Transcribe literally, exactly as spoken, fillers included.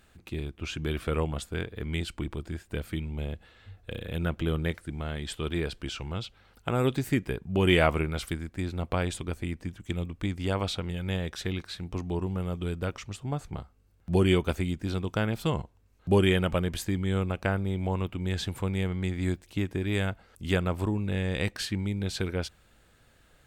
και τους συμπεριφερόμαστε εμείς που υποτίθεται αφήνουμε ένα πλεονέκτημα ιστορίας πίσω μας. Αναρωτηθείτε, μπορεί αύριο ένας φοιτητής να πάει στον καθηγητή του και να του πει διάβασα μια νέα εξέλιξη, πώς μπορούμε να το εντάξουμε στο μάθημα? Μπορεί ο καθηγητής να το κάνει αυτό? Μπορεί ένα πανεπιστήμιο να κάνει μόνο του μια συμφωνία με μια ιδιωτική εταιρεία για να βρουν έξι μήνες εργασίας?